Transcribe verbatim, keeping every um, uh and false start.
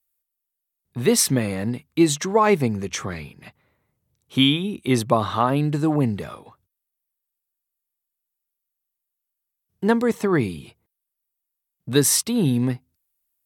This man is driving the train. He is behind the window. Number three. The steam